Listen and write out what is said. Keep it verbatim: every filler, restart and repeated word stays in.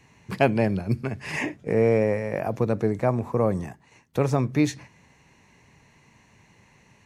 κανέναν ε, από τα παιδικά μου χρόνια. Τώρα θα μου πεις,